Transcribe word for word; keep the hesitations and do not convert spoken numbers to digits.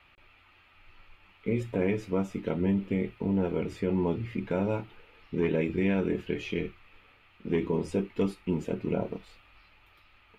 Esta es básicamente una versión modificada de la idea de Frege de conceptos insaturados.